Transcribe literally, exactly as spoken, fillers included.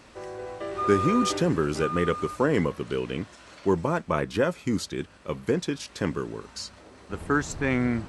The huge timbers that made up the frame of the building were bought by Jeff Husted of Vintage Timber Works. The first thing